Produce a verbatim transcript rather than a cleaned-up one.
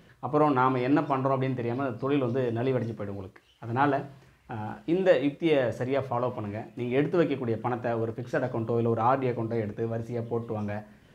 அப்புறம் நாம் என்ன பண்ணுறோம் அப்படின்னு தெரியாமல் அந்த தொழில் வந்து நலிவடைஞ்சு போய்டும் உங்களுக்கு. அதனால் இந்த யுக்தியை சரியாக ஃபாலோ பண்ணுங்கள். நீங்கள் எடுத்து வைக்கக்கூடிய பணத்தை ஒரு ஃபிக்ஸட் அக்கௌண்ட்டோ இல்லை ஒரு ஆர்டி அக்கௌண்ட்டோ எடுத்து வரிசையாக போட்டுவாங்க.